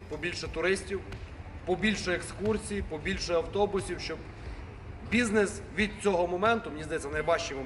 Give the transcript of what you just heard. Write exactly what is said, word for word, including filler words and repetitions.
Побільше туристів, побільше екскурсій, побільше автобусів, щоб бізнес від цього моменту, мені здається, найважчий момент,